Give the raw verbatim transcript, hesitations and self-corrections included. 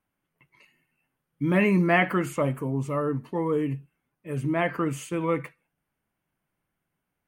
Many macrocycles are employed as macrocyclic